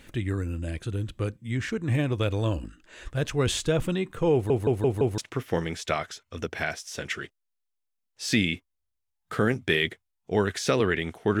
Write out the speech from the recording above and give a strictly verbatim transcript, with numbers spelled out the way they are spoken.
after you're in an accident, but you shouldn't handle that alone. That's where Stephanie Cover performing stocks of the past century. C. Current big or accelerating quarterly